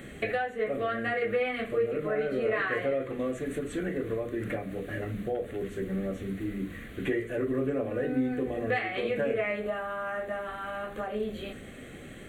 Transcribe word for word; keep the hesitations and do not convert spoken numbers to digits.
Le cose può andare bene, poi ti può rigirare. Però come la sensazione che ho provato in campo era un po' forse che non la sentivi, perché ero quello della ma l'hai vinto, ma non Beh, io direi da, da Parigi.